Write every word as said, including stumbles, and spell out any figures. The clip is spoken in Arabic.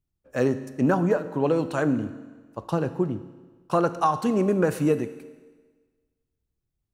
قالت إنه يأكل ولا يطعمني، فقال كلي. قالت أعطيني مما في يدك.